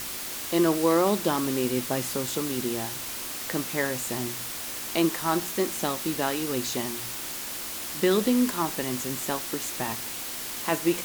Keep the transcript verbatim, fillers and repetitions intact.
In a world dominated by social media, comparison, and constant self-evaluation, building confidence and self-respect has become